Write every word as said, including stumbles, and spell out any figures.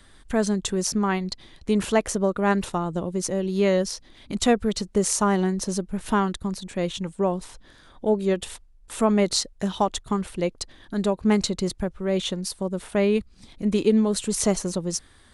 Present to his mind, the inflexible grandfather of his early years interpreted this silence as a profound concentration of wrath, augured f- from it a hot conflict, and augmented his preparations for the fray in the inmost recesses of his